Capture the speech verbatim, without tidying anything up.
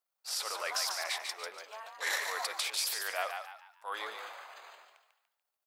sort of like smash into it, wait for it to just figure it out for you.